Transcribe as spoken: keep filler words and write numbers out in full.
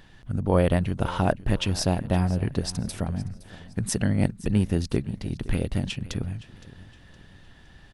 When the boy had entered the hut, Petya sat down at a distance from him, considering it beneath his dignity to pay attention to him.